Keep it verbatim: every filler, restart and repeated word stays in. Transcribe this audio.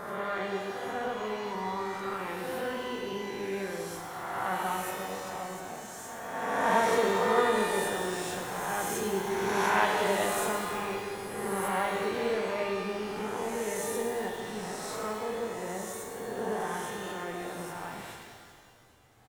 I incredibly long time, thirty-eight years, our hospital tells us. I had to learn with this illness. I had to have it at some point. You know, I had to either way. He can only assume that he has struggled with this for the vast majority of his life.